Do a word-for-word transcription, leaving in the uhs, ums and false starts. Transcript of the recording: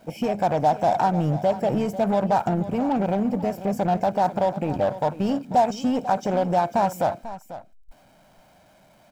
fiecare dată aminte că este vorba în primul rând despre sănătatea propriilor copii, dar și a celor de acasă.